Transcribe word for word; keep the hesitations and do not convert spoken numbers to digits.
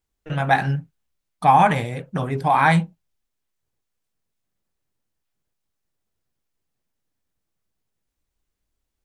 mà bạn có để đổi điện thoại.